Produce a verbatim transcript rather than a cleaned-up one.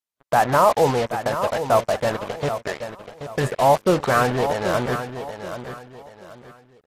that not only at the center of self-identity and history, but is also grounded in an understanding